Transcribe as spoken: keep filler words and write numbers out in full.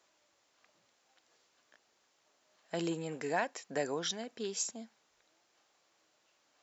ленинград дорожная песня